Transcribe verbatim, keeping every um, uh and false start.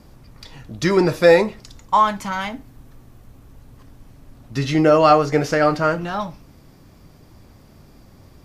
Doing the thing. On time. Did you know I was going to say on time? No.